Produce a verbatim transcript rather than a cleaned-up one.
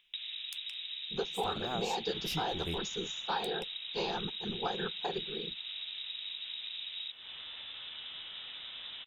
The foreman may identify the horse's sire, dam, and wider pedigree.